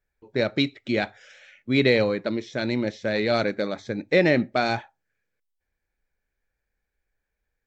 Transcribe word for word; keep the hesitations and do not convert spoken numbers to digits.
pitkiä videoita, missään nimessä ei jaaritella sen enempää.